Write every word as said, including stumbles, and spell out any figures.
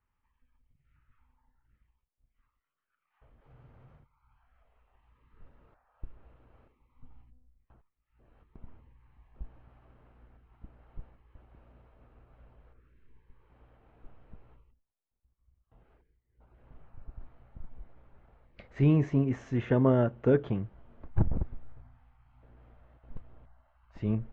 Sim, sim, isso se chama tucking. Sim.